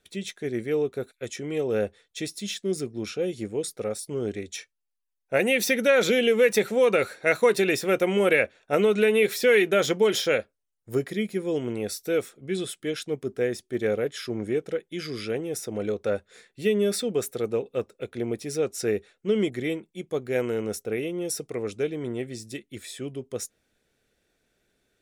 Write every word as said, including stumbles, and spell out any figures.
Птичка ревела, как очумелая, частично заглушая его страстную речь. «Они всегда жили в этих водах, охотились в этом море. Оно для них все и даже больше!» Выкрикивал мне Стеф, безуспешно пытаясь переорать шум ветра и жужжание самолета. Я не особо страдал от акклиматизации, но мигрень и поганое настроение сопровождали меня везде и всюду постоянно.